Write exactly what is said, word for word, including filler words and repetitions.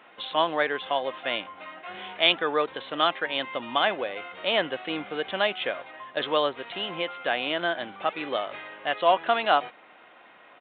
the Songwriters Hall of Fame. Anchor wrote the Sinatra anthem My Way and the theme for The Tonight Show, as well as the teen hits Diana and Puppy Love. That's all coming up.